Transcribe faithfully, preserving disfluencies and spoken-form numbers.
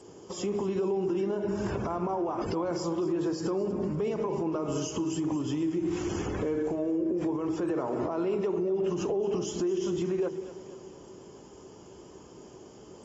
cinco liga Londrina a Mauá. Então essas rodovias já estão bem aprofundados os estudos, inclusive é, com o governo federal, além de alguns outros, outros trechos de ligação.